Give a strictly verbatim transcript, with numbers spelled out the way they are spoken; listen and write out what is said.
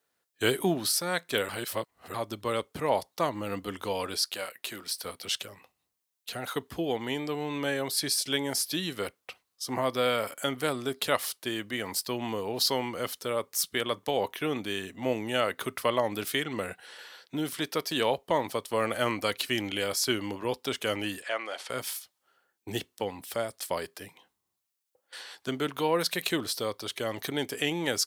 Jag är osäker, Haifa hade börjat prata med den bulgariska kulstöterskan. Kanske påminde hon mig om sysslingen Styvert, som hade en väldigt kraftig benstomme och som efter att spelat bakgrund i många Kurt Wallander-filmer nu flyttat till Japan för att vara den enda kvinnliga sumobrotterskan i N F F, Nippon Fat Fighting. Den bulgariska kulstöterskan kunde inte engelska